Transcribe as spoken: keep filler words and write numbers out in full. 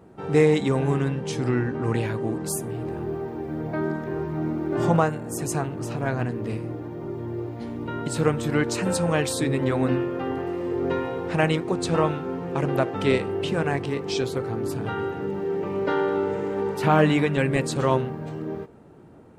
내 영혼은 주를 노래하고 있습니다. 험한 세상 살아가는데 이처럼 주를 찬송할 수 있는 영혼 하나님 꽃처럼 아름답게 피어나게 주셔서 감사합니다. 잘 익은 열매처럼